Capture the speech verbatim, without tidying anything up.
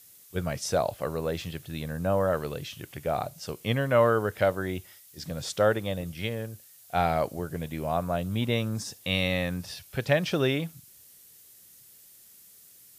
with myself, our relationship to the inner knower, our relationship to God. So inner knower recovery is going to start again in June. Uh, we're going to do online meetings and potentially